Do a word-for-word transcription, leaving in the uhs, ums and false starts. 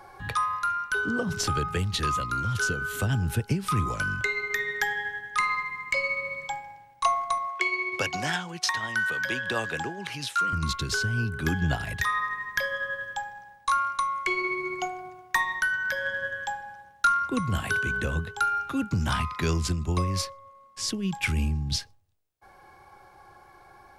Lots of adventures and lots of fun for everyone. But now it's time for Big Dog and all his friends to say good night. Good night, Big Dog. Good night, girls and boys. Sweet dreams.